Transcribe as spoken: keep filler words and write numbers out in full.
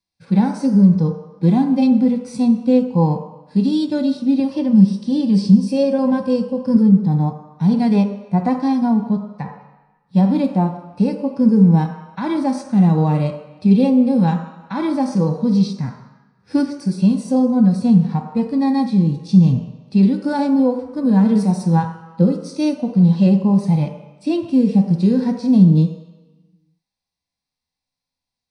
フランス軍とブランデンブルク戦抵抗、フリードリヒ・ヴィルヘルム率いる神聖ローマ帝国軍との間で戦いが起こった。敗れた帝国軍はアルザスから追われ、テュレンヌはアルザスを保持した。フ仏戦争後のせんはっぴゃくななじゅういちねん、テュルクアイムを含むアルザスはドイツ帝国に併合され、せんきゅうひゃくじゅうはちねんに